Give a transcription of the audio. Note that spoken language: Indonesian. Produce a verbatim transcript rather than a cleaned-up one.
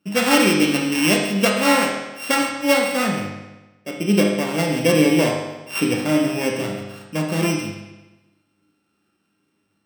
tiga hari dengan niat tidak mau sah puasanya, tapi tidak pahalanya dari Allah Subhanahu wa ta'ala, maka rugi.